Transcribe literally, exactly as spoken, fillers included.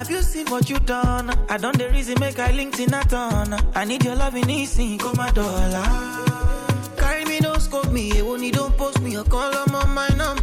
Have you seen what you done? I done the reason make I linked in a ton. I need your love in easy, come my dollar. Carry me, don't scope me, when you don't post me, you call on my number.